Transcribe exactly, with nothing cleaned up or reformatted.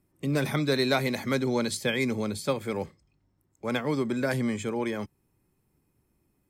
إن الحمد لله نحمده ونستعينه ونستغفره ونعوذ بالله من شرور أنفسنا